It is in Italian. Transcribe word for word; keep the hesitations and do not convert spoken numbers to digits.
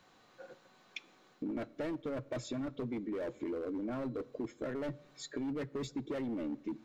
Un attento e appassionato bibliofilo, Rinaldo Kufferle, scrive questi chiarimenti.